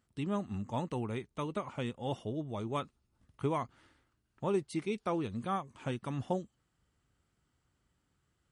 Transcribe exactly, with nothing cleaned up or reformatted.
點樣唔講道理，鬥得係我好委屈。佢話我哋自己鬥人家係咁兇，